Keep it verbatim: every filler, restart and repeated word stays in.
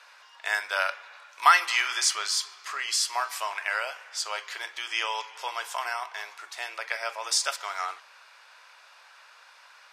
And uh, mind you, this was pre-smartphone era, so I couldn't do the old pull my phone out and pretend like I have all this stuff going on.